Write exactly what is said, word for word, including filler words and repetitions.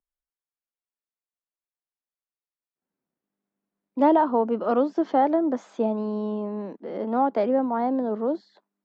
لا، لأ، هو بيبقى رُز فعلًا، بس يعني نوع تقريبًا معيّن من الرُز.